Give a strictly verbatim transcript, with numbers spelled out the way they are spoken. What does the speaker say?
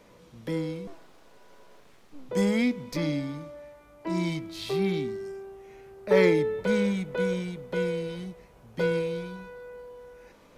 B, B, D, E, G, A, B, B, B, B,